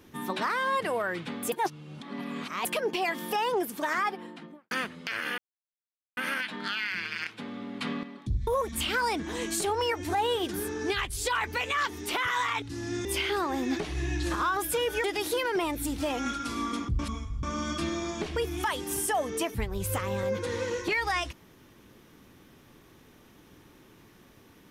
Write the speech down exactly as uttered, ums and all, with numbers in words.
Vlad or Vlad? Compare fangs, Vlad. Oh, Talon, show me your blades. Not sharp enough, Talon. Talon, I'll save you to the humamancy thing. We fight so differently, Scion. You're like